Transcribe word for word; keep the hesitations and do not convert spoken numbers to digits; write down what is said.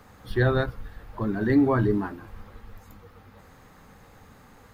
asociadas con la lengua alemana.